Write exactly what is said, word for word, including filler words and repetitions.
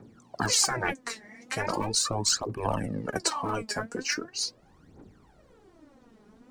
Arsenic can also sublime at high temperatures.